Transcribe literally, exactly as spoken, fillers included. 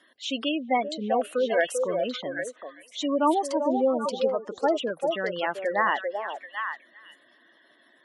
She gave vent to no further exclamations. She would almost have been willing to give up the pleasure of the journey after that.